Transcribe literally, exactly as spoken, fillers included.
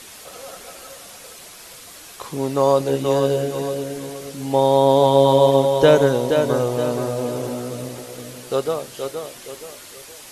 خونانه مادر من داداش